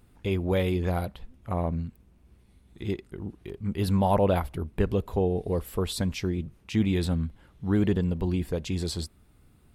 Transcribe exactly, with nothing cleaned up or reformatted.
a way that um, it, it is modeled after biblical or first century Judaism, rooted in the belief that Jesus is